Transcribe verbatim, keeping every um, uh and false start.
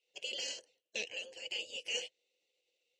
啲啦，衡量佢哋而家